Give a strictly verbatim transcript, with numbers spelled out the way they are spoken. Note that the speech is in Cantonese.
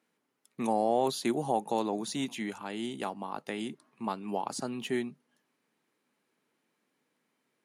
我小學個老師住喺油麻地文華新村